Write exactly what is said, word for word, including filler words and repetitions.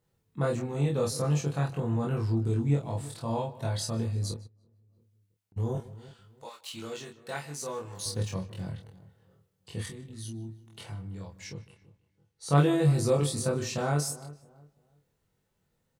مجموعه داستانش رو تحت عنوان روبروی آفتاب در سال هزار و نه با تیراژ ده هزار نسخه چاپ کرد که خیلی زود کمیاب شد. سال هزار و سیصد و شصت